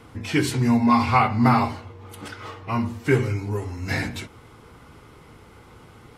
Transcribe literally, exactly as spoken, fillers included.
Kissing me on my hot mouth. I'm feeling romantic.